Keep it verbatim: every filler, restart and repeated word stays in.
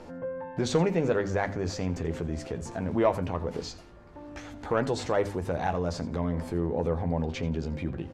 There's so many things that are exactly the same today for these kids, and we often talk about this. Parental strife with an adolescent going through all their hormonal changes in puberty.